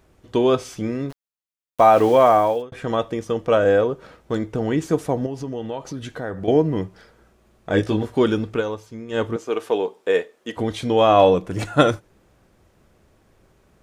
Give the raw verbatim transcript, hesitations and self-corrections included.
Tô assim, parou a aula, chamar atenção pra ela. Falou, então esse é o famoso monóxido de carbono? Aí todo mundo ficou olhando pra ela assim, aí a professora falou, é, e continua a aula, tá ligado?